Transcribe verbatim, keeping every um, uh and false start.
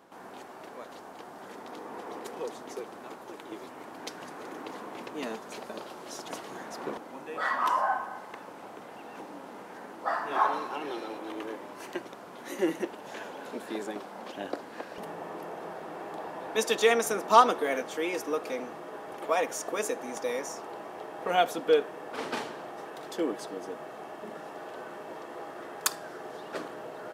What? Oh, it's like not quite even. Yeah, it's like that. It's just it's good. One day. Yeah, I don't, I don't know that one either. Confusing. Yeah. Mister Jameson's pomegranate tree is looking quite exquisite these days. Perhaps a bit too exquisite.